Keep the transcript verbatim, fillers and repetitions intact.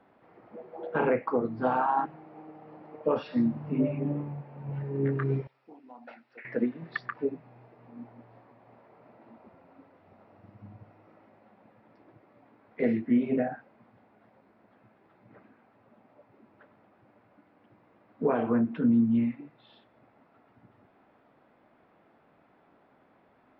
a recordar o sentir un momento triste, Elvira, o algo en tu niñez.